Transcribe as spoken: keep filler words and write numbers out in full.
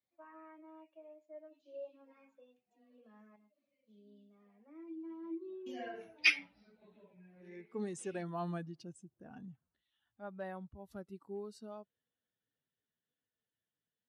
Wana kesero lleno na settimana. Come essere mamma a diciassette anni? Vabbè, è un po' faticoso,